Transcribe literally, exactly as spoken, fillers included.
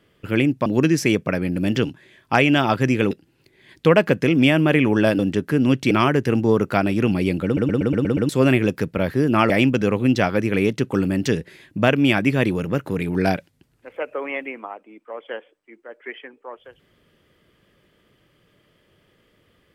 உறுதி செய்யப்பட வேண்டும் என்றும் ஐநா அகதிகள் தொடக்கத்தில் மியான்மரில் உள்ள ஒன்றுக்கு நூற்றி நாடு திரும்புவோருக்கான இரு மையங்களும் சோதனைகளுக்கு பிறகு நாளை ஐம்பது ரோஹிஞ்சா அகதிகளை ஏற்றுக்கொள்ளும் என்று பர்மிய அதிகாரி ஒருவர் கூறியுள்ளார்.